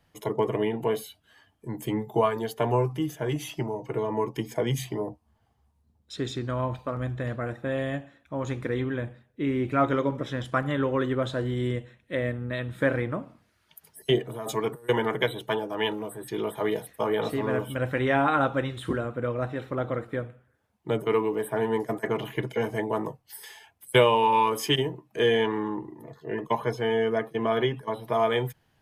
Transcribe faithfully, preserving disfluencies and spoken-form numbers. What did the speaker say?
costar cuatro mil, pues en cinco años está amortizadísimo, pero amortizadísimo. Sí, sí, no, vamos, totalmente, me parece, vamos, increíble. Y claro que lo compras en España y luego lo llevas allí en, en ferry, ¿no? Sí, o sea, sobre todo que Menorca es España también, no sé si lo sabías, todavía no Sí, me, me somos... refería a la península, pero gracias por la corrección. No te preocupes, a mí me encanta corregirte de vez en cuando. Pero sí, eh, coges eh, de aquí en Madrid, te vas hasta Valencia